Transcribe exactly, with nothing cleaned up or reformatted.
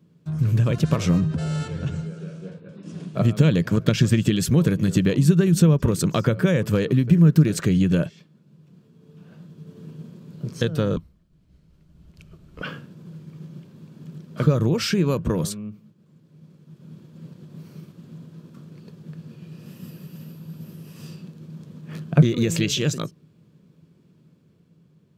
Давайте поржем. Виталик, вот наши зрители смотрят на тебя и задаются вопросом, а какая твоя любимая турецкая еда? Это... Хороший вопрос. И, если честно,